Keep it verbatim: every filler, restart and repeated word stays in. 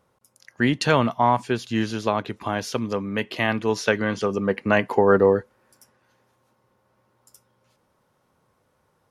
Retail and office uses occupy some of the McCandless segments of the McKnight Corridor.